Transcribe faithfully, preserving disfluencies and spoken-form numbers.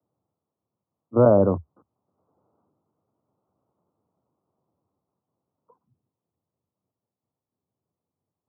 Vero.